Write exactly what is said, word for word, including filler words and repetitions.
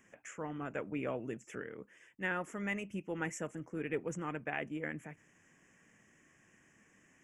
trauma that we all live through. Now, for many people, myself included, it was not a bad year. In fact,